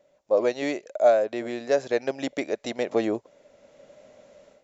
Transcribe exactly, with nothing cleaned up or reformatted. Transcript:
but when you uh they will just randomly pick a teammate for you.